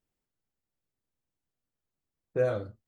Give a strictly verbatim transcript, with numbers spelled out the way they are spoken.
这样。